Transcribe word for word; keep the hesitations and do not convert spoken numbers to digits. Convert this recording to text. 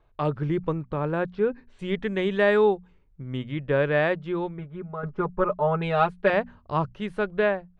अगली पंगताला च सीट नेईं लैएओ। मिगी डर ऐ जे ओह् मिगी मंच उप्पर औने आस्तै आखी सकदा ऐ।